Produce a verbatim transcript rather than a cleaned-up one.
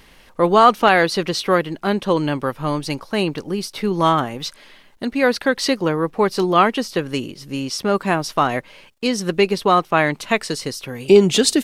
where wildfires have destroyed an untold number of homes and claimed at least two lives. N P R's Kirk Sigler reports the largest of these, the Smokehouse Fire, is the biggest wildfire in Texas history. In just a